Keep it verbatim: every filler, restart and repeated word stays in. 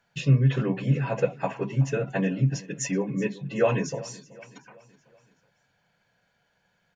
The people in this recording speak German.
In der griechischen Mythologie hatte Aphrodite eine Liebesbeziehung mit Dionysos.